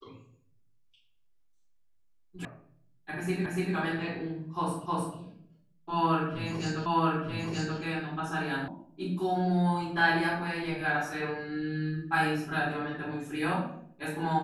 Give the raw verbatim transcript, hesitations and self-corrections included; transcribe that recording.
específicamente un hus- husky, Un porque siento, husky. Un porque siento husky. que no pasaría nada. Y como Italia puede llegar a ser un país relativamente muy frío, es como